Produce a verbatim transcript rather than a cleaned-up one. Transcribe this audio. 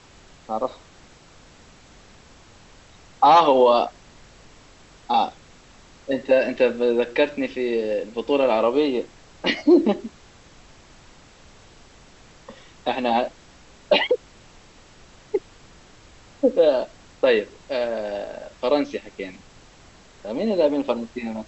تعرف؟ اه هو آه. انت انت ذكرتني في البطولة العربية. احنا طيب، آه فرنسي حكينا. طيب مين اللاعبين الفرنسيين؟